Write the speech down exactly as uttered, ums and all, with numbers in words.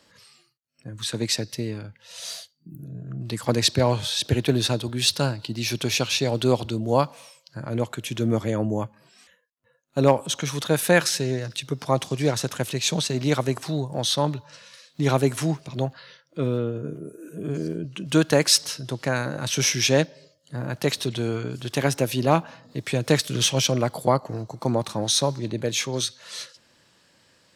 Vous savez que c'était euh, des grandes expériences spirituelles de saint Augustin qui dit « Je te cherchais en dehors de moi, alors que tu demeurais en moi ». Alors, ce que je voudrais faire, c'est un petit peu pour introduire à cette réflexion, c'est lire avec vous ensemble, lire avec vous, pardon, euh, euh, deux textes, donc un, à ce sujet, un texte de, de Thérèse d'Avila et puis un texte de Saint Jean de la Croix qu'on, qu'on commentera ensemble. Il y a des belles choses